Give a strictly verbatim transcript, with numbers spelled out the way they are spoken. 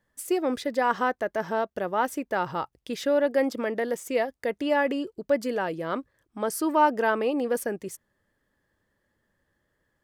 तस्य वंशजाः ततः प्रवासिताः किशोरगञ्ज् मण्डलस्य कटियाडि उपजिलायां मसुवाग्रामे निवसन्ति स्म।